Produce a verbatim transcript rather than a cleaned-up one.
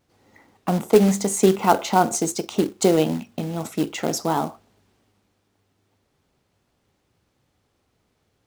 and things to seek out chances to keep doing in your future as well.